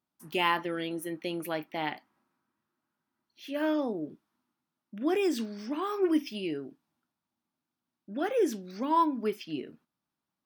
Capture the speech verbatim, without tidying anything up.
gatherings and things like that. Yo, what is wrong with you? What is wrong with you?